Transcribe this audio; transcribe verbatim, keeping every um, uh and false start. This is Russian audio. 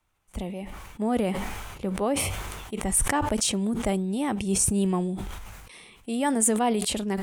В траве море, любовь и тоска почему-то необъяснимому. Ее называли чернокожей.